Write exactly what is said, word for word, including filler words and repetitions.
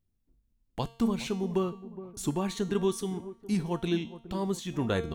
പത്ത് വർഷം മുമ്പ് സുഭാഷ് ചന്ദ്രബോസും ഈ ഹോട്ടലിൽ താമസിച്ചിട്ടുണ്ടായിരുന്നു.